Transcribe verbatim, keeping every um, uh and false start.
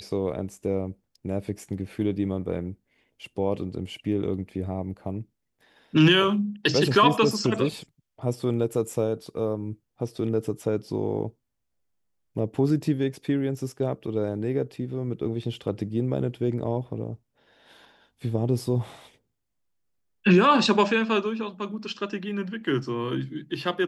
so eins der nervigsten Gefühle, die man beim Sport und im Spiel irgendwie haben kann. Ja, Ich ich, weiß ich nicht, wie glaube, ist das das ist für halt. dich? Hast du in letzter Zeit, ähm, hast du in letzter Zeit so mal positive Experiences gehabt oder eher negative mit irgendwelchen Strategien meinetwegen auch? Oder wie war das so? Ja, ich habe auf jeden Fall durchaus ein paar gute Strategien entwickelt. So. Ich, ich habe